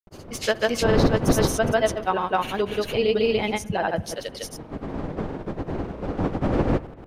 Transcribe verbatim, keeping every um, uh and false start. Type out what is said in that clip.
This was this was was was was was long and look look really really and blood.